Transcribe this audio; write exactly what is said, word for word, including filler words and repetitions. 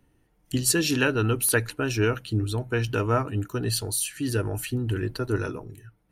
Il s'agit là d'un obstacle majeur qui nous empêche d'avoir une connaissance suffisamment fine de l'état de la langue.